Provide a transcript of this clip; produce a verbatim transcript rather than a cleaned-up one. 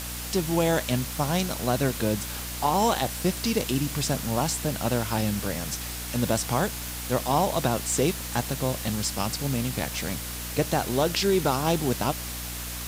activewear, and fine leather goods, all at fifty to eighty percent less than other high-end brands. And the best part? They're all about safe, ethical, and responsible manufacturing. Get that luxury vibe without